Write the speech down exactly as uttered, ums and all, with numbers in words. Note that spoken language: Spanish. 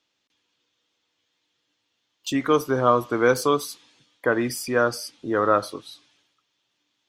chicos, dejaos de besos, caricias y abrazos.